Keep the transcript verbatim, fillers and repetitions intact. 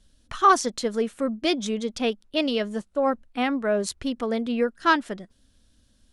positively forbid you to take any of the Thorpe Ambrose people into your confidence.